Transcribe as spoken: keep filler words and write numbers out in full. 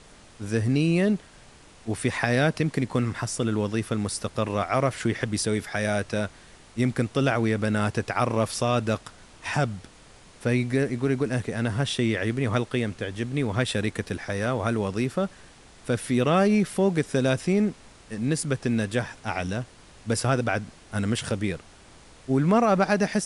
ذهنيا وفي حياته، يمكن يكون محصل الوظيفة المستقرة، عرف شو يحب يسوي في حياته، يمكن طلع ويا بناته، تعرف، صادق، حب، فيقول يقول أنا هالشيء يعجبني وهالقيم تعجبني وهالشريكة الحياة وهالوظيفة. ففي رأيي فوق الثلاثين نسبة النجاح أعلى، بس هذا بعد أنا مش خبير. والمرأة بعد أحس